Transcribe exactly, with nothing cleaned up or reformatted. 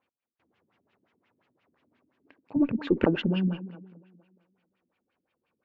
Комплекс управляемый.